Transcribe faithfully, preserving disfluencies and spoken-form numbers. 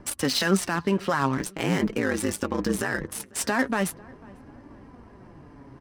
to show-stopping flowers and irresistible desserts. Start by